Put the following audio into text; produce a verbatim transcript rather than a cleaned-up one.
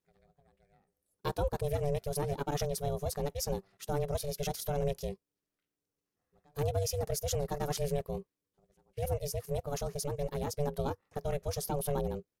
О том, как неверные мекки узнали о поражении своего войска, написано, что они бросились бежать в сторону Мекки. Они были сильно пристыжены, когда вошли в Мекку. Первым из них в Мекку вошел Хисман бин Аяс бин Абдулла, который позже стал мусульманином.